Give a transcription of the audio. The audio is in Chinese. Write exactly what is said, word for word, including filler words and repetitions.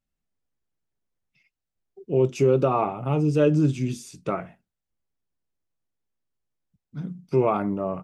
我觉得啊，它是在日据时代，不然呢？